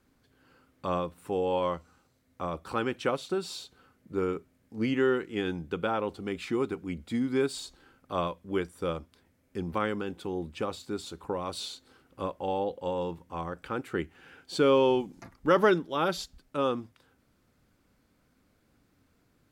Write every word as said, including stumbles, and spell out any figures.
uh, for uh, climate justice, the leader in the battle to make sure that we do this uh, with uh, environmental justice across uh, all of our country. So, Reverend, last um,